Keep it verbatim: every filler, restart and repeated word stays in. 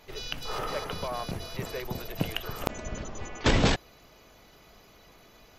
Protect the bomb. Disable the diffuser.